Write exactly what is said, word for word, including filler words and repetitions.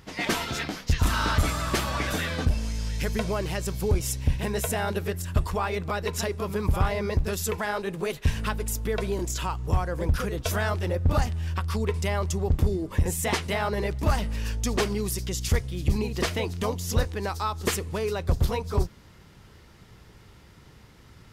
Everyone has a voice, and the sound of it's acquired by the type of environment they're surrounded with. I've experienced hot water and could've drowned in it, but I cooled it down to a pool and sat down in it. But doing music is tricky, you need to think. Don't slip in the opposite way like a plinko.